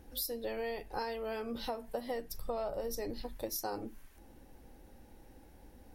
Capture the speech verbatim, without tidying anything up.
Subsidiary I R E M have their headquarters in Hakkasan.